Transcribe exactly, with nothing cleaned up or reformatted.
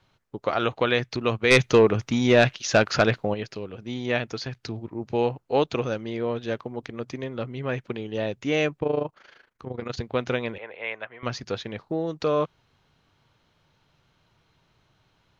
a los cuales tú los ves todos los días, quizás sales con ellos todos los días, entonces tus grupos, otros de amigos, ya como que no tienen la misma disponibilidad de tiempo, como que no se encuentran en, en- en las mismas situaciones juntos.